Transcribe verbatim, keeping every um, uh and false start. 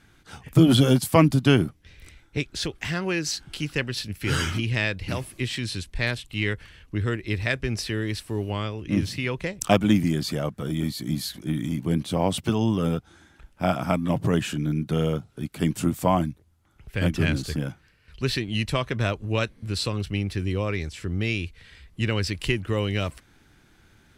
It was, it's fun to do. Hey, so how is Keith Emerson feeling? He had health issues this past year. We heard it had been serious for a while. Is he okay? I believe he is, yeah. But he's, he's, he went to hospital, uh, had an operation, and uh, he came through fine. Fantastic. Yeah. Listen, you talk about what the songs mean to the audience. For me, you know, as a kid growing up,